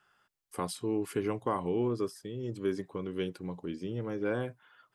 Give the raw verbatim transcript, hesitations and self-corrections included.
Faço feijão com arroz, assim, de vez em quando invento uma coisinha, mas é